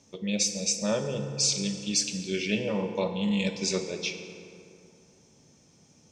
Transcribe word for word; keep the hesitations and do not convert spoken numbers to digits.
совместно с нами, с олимпийским движением, в выполнении этой задачи.